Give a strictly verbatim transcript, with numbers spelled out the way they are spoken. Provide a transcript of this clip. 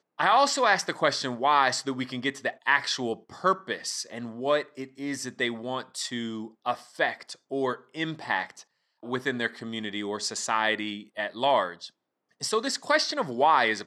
I also asked the question why so that we can get to the actual purpose and what it is that they want to affect or impact within their community or society at large. So this question of why is